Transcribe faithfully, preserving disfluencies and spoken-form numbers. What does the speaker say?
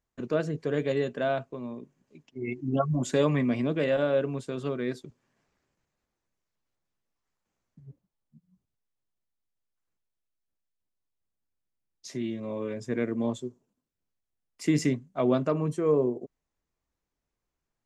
toda esa historia que hay detrás, cuando que ir a museos, me imagino que allá debe haber museos sobre eso. Sí, no, deben ser hermosos. Sí, sí, aguanta mucho.